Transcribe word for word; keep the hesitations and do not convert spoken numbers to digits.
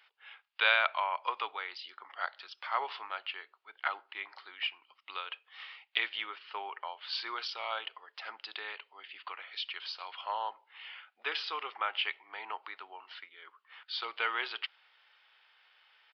There are other ways you can practice powerful magic without the inclusion of blood. If you have thought of suicide or attempted it, or if you've got a history of self-harm, this sort of magic may not be the one for you. So there is a